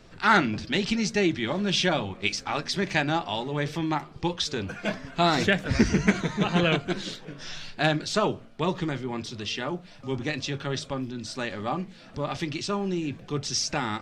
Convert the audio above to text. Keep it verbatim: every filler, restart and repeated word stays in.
And making his debut on the show, it's Alex McKenna, all the way from Matt Buxton. Hi. Hello. Um, so, welcome everyone to the show. We'll be getting to your correspondence later on, but I think it's only good to start